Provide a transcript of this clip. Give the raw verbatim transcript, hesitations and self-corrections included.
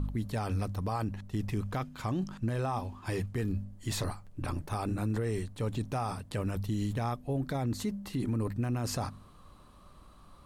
วิจารณ์รัฐบาลที่ถือกักขังในลาวให้เป็นอิสระดังทานอันเรจอร์จิต้าเจ้าหน้าที่จากองค์การสิทธิมนุษย์นานาชาติ